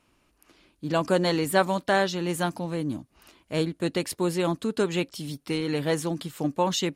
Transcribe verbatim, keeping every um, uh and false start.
Il en connaît les avantages et les inconvénients, et il peut exposer en toute objectivité les raisons qui font pencher